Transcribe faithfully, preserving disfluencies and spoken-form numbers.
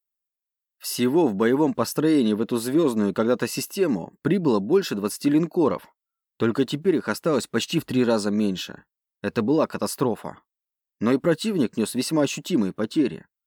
Всего в боевом построении в эту звездную когда-то систему прибыло больше двадцати линкоров. Только теперь их осталось почти в три раза меньше. Это была катастрофа. Но и противник нес весьма ощутимые потери.